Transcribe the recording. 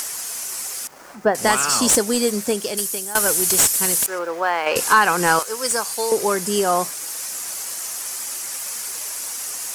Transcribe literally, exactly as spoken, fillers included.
But that's, wow. She said, we didn't think anything of it. We just kind of threw it away. I don't know. It was a whole ordeal.